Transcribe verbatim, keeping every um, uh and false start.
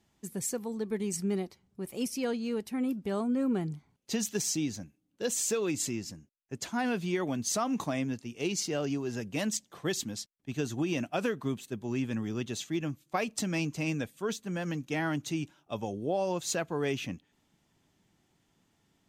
This is the Civil Liberties Minute with A C L U attorney Bill Newman. 'Tis the season, the silly season, the time of year when some claim that the A C L U is against Christmas because we and other groups that believe in religious freedom fight to maintain the First Amendment guarantee of a wall of separation.